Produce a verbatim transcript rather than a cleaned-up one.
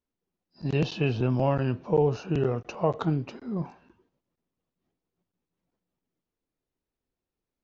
This is the Morning Post you're talking to.